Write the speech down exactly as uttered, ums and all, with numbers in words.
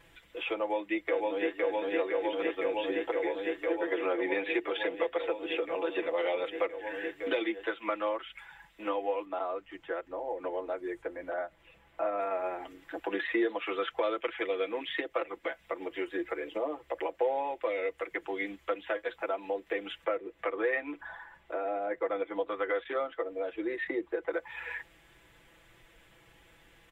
Això no vol dir que vol dir que vol dir que vol dir que vol dir perquè és una evidència, però sempre ha passat això, no? La gent a vegades per delictes menors no vol anar al jutjat, no? O no vol anar directament a, a, a policia, a Mossos d'Esquadra per fer la denúncia per, bé, per motius diferents, no? Per la por, per, perquè puguin pensar que estaran molt temps per, perdent, eh, que hauran de fer moltes declaracions, que hauran d'anar a judici, etcètera.